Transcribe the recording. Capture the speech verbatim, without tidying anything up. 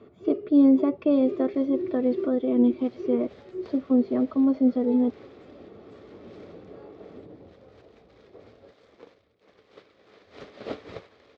Se piensa que estos receptores podrían ejercer su función como sensores naturales.